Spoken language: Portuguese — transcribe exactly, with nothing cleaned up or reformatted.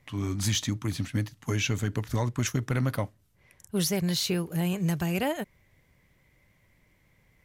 desistiu, por simplesmente, e depois veio para Portugal e depois foi para Macau. O José nasceu em, na Beira.